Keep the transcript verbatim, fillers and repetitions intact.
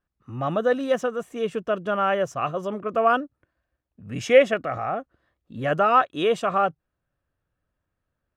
मम दलीयसदस्येषु तर्जनाय साहसं कृतवान्, विशेषतः यदा एषः